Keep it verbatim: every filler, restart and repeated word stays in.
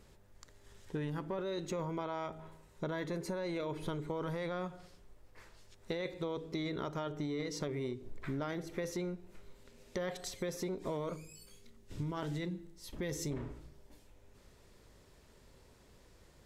तो यहाँ पर जो हमारा राइट आंसर है ये ऑप्शन फोर रहेगा। एक दो तीन अर्थात ये सभी लाइन स्पेसिंग, टेक्स्ट स्पेसिंग और मार्जिन स्पेसिंग।